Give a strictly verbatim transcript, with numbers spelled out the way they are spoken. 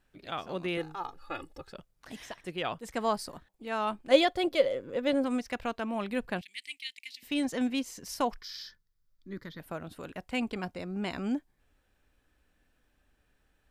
Liksom. Ja, och det är ja. skönt också. Exakt, tycker jag. Det ska vara så. Ja. Nej, jag tänker, jag vet inte om vi ska prata målgrupp kanske, men jag tänker att det kanske finns en viss sorts, nu kanske jag är fördomsfull, jag tänker mig att det är män